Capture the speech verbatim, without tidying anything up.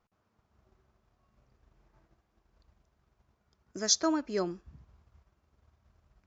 за что мы пьем